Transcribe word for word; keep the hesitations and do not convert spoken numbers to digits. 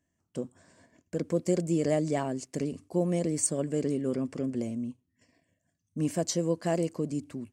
per poter dire agli altri come risolvere i loro problemi. Mi facevo carico di tutto.